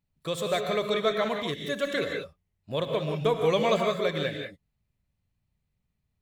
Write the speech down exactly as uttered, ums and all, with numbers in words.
ଟିକସ ଦାଖଲ କରିବା କାମଟି ଏତେ ଜଟିଳ, ମୋର ତ ମୁଣ୍ଡ ଗୋଳମାଳ ହେବାକୁ ଲାଗିଲାଣି।